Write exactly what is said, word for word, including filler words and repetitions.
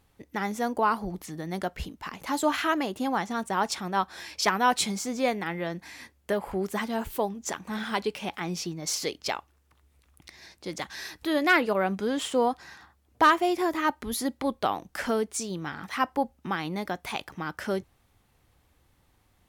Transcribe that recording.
男生刮胡子的那个品牌，他说他每天晚上只要想到想到全世界的男人的胡子，他就会疯长，那他就可以安心的睡觉。就这样。对，那有人不是说巴菲特他不是不懂科技吗？他不买那个 tech 吗？科